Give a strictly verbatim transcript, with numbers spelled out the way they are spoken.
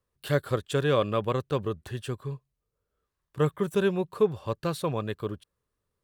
ଶିକ୍ଷା ଖର୍ଚ୍ଚରେ ଅନବରତ ବୃଦ୍ଧି ଯୋଗୁଁ ପ୍ରକୃତରେ ମୁଁ ଖୁବ୍ ହତାଶ ମନେକରୁଛି।